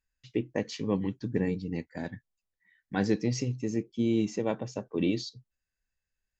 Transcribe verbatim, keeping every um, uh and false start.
expectativa muito grande, né, cara? Mas eu tenho certeza que você vai passar por isso.